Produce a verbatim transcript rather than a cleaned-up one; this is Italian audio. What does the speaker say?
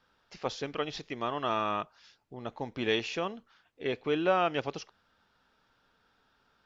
ti fa sempre ogni settimana una, una compilation e quella mi ha fatto scoprire